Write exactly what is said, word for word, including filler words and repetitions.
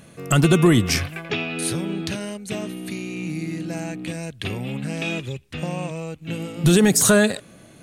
Under the Bridge. Deuxième extrait,